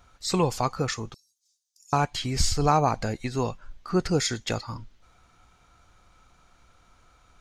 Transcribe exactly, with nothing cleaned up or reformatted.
斯洛伐克首都布拉提斯拉瓦的一座哥特式教堂。